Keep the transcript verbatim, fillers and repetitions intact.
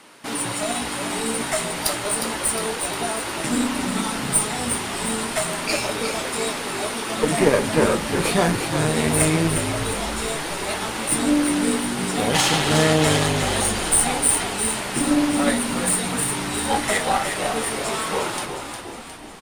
Get up the campaign. That's the plan.